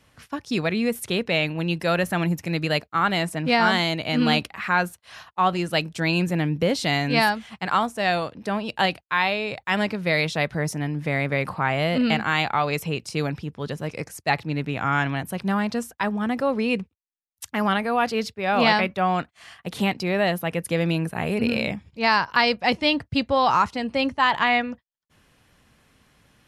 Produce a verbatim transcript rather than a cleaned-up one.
fuck you. What are you escaping when you go to someone who's going to be like honest and yeah. fun and mm-hmm. like has all these like dreams and ambitions? Yeah. And also, don't you like I I'm like a very shy person and very, very quiet. Mm-hmm. And I always hate too when people just like expect me to be on when it's like, no, I just I want to go read. I want to go watch H B O. Yeah. Like I don't, I can't do this. Like it's giving me anxiety. Mm-hmm. Yeah. I, I think people often think that I'm